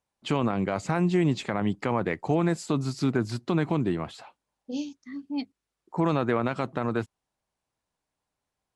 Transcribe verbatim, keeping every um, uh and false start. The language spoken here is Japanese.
長男がさんじゅうにちからみっかまで高熱と頭痛でずっと寝込んでいました。えー、大変。コロナではなかったのです。